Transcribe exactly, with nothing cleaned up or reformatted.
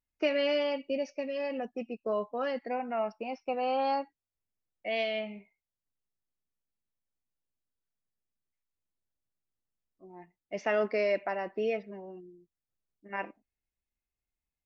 que ver, tienes que ver lo típico, Juego de Tronos, tienes que ver, eh, bueno, es algo que para ti es un, una-